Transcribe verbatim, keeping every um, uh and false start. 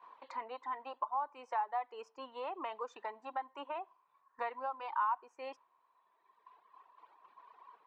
ठंडी ठंडी बहुत ही ज़्यादा टेस्टी ये मैंगो शिकंजी बनती है। गर्मियों में आप इसे